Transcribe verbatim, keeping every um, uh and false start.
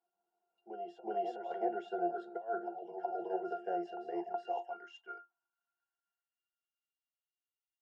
When he saw, when he saw Henderson in his garden, he called over the fence and made himself understood.